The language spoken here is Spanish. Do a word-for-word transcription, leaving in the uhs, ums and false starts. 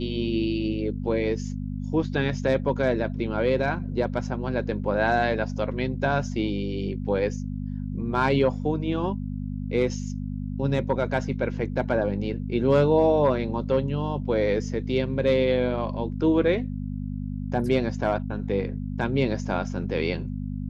y pues justo en esta época de la primavera ya pasamos la temporada de las tormentas y pues mayo, junio es una época casi perfecta para venir. Y luego en otoño, pues septiembre, octubre también está bastante, también está bastante bien.